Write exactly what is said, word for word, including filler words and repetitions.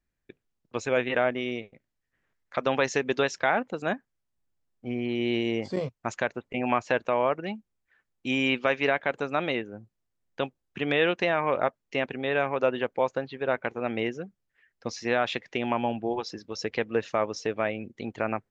Você vai virar ali. Cada um vai receber duas cartas, né? E Sim. as cartas têm uma certa ordem. E vai virar cartas na mesa. Então, primeiro tem a, ro- a- tem a primeira rodada de aposta antes de virar a carta na mesa. Então, se você acha que tem uma mão boa, se você quer blefar, você vai en- entrar na